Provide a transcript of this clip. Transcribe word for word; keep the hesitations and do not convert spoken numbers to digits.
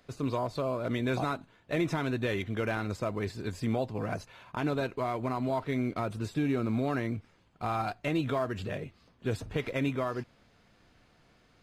systems also. I mean, there's not any time of the day you can go down in the subways and see multiple rats. I know that uh, when I'm walking uh, to the studio in the morning, uh, any garbage day, just pick any garbage